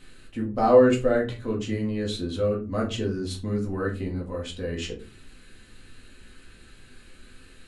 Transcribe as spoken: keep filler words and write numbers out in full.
Bauer's practical genius is owed much of the smooth working of our station.